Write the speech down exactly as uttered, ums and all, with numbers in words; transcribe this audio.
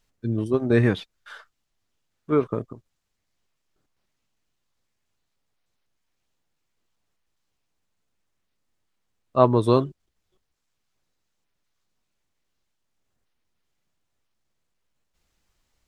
En uzun nehir. Buyur kankam. Amazon.